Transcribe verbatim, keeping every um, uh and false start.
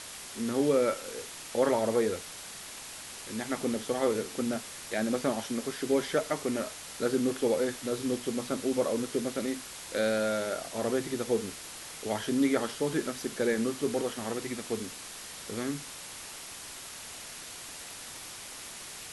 ان هو حوار العربيه ده، ان احنا كنا بصراحه كنا يعني مثلا عشان نخش جوه الشقه كنا لازم نطلب ايه، لازم نطلب مثلا اوبر او نطلب مثلا ايه آه عربيه تيجي تاخدنا. وعشان نيجي على الشاطئ نفس الكلام، نطلب برضه عشان عربيه تيجي تاخدنا. تمام.